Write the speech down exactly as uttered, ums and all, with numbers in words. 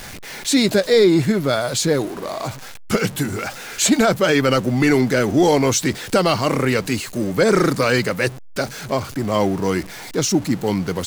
Siitä ei hyvää seuraa. Pötyä. Sinä päivänä, kun minun käy huonosti, tämä harja tihkuu verta eikä vettä, Ahti nauroi ja suki pontevasti